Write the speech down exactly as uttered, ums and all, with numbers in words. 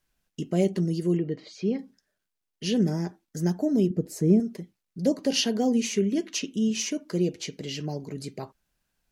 И поэтому его любят все – жена, знакомые и пациенты. Доктор шагал еще легче и еще крепче прижимал к груди покойника.